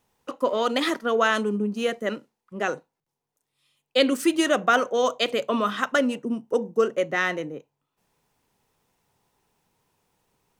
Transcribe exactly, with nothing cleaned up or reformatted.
ko o nehrata wandu ndu jiyaten ngal e ndu fijira bal o ete omo haɓani ɗum ɓoggol e dande nde